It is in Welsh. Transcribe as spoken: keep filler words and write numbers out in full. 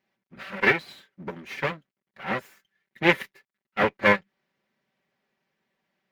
Mharis, bownsio, dath, cnicht, alpe.